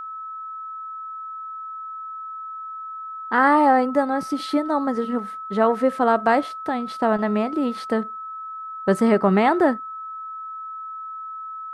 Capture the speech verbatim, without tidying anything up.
Ah, eu ainda não assisti não, mas eu já, já ouvi falar bastante, estava na minha lista. Você recomenda?